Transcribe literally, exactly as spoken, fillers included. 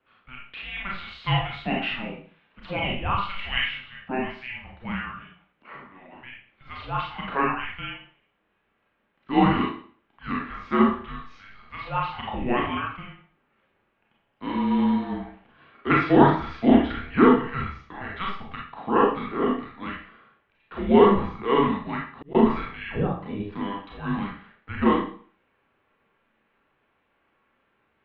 The team is just so dysfunctional. It's one of the worst situations we've probably seen with a player in, I don't know, I mean, is this worse than the Kyrie thing? Oh yeah, yeah, because Zach did say that. Is this worse than the Kawhi Leonard thing? Um, as far as dysfunction, yeah, because, I mean, just with the crap that happened, like, Kawhi was out of, like, Kawhi was in New York the whole time, to where, like, they got